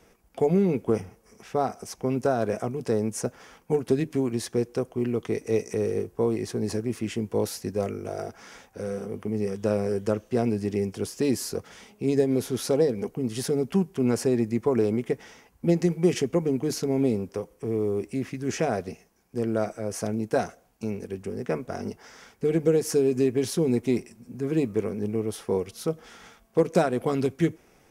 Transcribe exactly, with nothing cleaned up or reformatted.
comunque fa scontare all'utenza molto di più rispetto a quello che è, eh, poi sono i sacrifici imposti dal, eh, come dire, da, dal piano di rientro stesso, idem su Salerno, quindi ci sono tutta una serie di polemiche, mentre invece proprio in questo momento eh, i fiduciari della uh, sanità in Regione Campania dovrebbero essere delle persone che dovrebbero nel loro sforzo portare quanto più